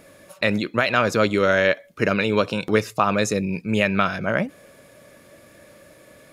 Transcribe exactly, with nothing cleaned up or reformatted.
And you, right now as well, you are predominantly working with farmers in Myanmar, am I right?